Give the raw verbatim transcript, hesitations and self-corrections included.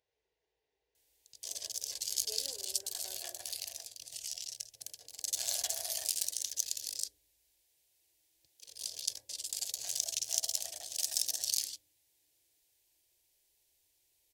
Я не умею рассказывать.